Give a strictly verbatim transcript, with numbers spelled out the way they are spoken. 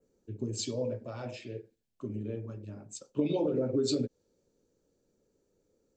coesione, pace, convivenza, promuovere la coesione